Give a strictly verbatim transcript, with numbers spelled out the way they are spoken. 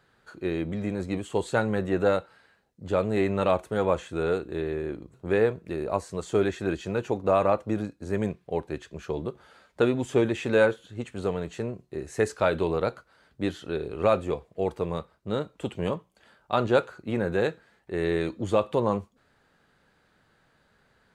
E, bildiğiniz gibi sosyal medyada canlı yayınlar artmaya başladı e, ve e, aslında söyleşiler için de çok daha rahat bir zemin ortaya çıkmış oldu. Tabii bu söyleşiler hiçbir zaman için e, ses kaydı olarak bir e, radyo ortamını tutmuyor. Ancak yine de e, uzakta olan